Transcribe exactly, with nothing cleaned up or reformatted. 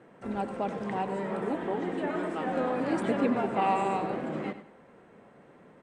Un foarte mare lucru. Este timpul ca